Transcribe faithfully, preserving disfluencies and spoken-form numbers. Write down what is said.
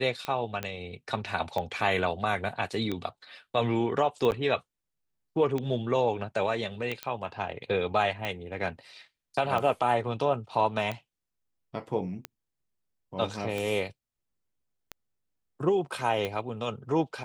ได้เข้ามาในคำถามของไทยเรามากนะอาจจะอยู่แบบความรู้รอบตัวที่แบบทั่วทุกมุมโลกนะแต่ว่ายังไม่ได้เข้ามาไทยเออใบให้อย่างนี้แล้วกันคำครับถามต่อไปคุณต้นพร้อมไหมครับผมพร้โอเคอมครับรูปใครครับคุณต้นรูปใคร